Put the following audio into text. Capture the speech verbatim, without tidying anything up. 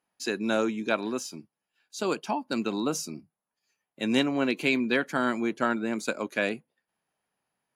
said, no, you got to listen. So it taught them to listen. And then when it came their turn, we turned to them and said, okay,